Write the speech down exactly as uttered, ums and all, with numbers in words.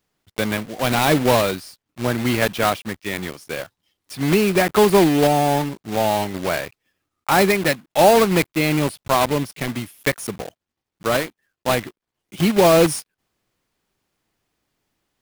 than when I was when we had Josh McDaniels there. To me, that goes a long, long way. I think that all of McDaniels' problems can be fixable, right? Like, he was